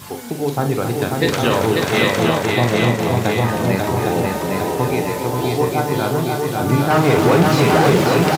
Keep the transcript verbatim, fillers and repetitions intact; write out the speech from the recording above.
후보 단위로 했잖아요. 했죠. 거기에 대해서 후보 단위라는 민상의 원칙이